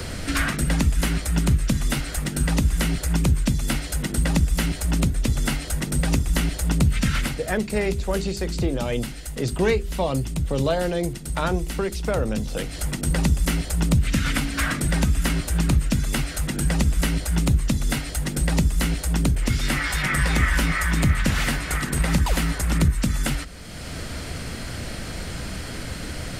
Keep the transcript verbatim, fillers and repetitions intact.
The M K twenty sixty-nine is great fun for learning and for experimenting.